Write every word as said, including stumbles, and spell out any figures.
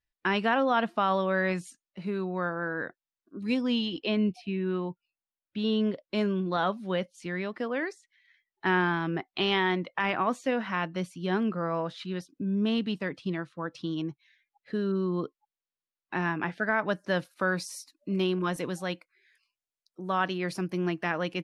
I got a lot of followers who were really into being in love with serial killers. Um, and I also had this young girl, she was maybe thirteen or fourteen, who, um, I forgot what the first name was. It was like Lottie or something like that. Like it,